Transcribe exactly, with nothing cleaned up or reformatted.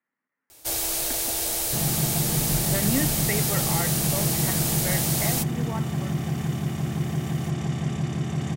The newspaper article transferred everyone for